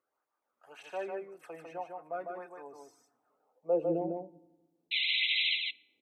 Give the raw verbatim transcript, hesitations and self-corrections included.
Recheio de feijão vermelho é doce, mas não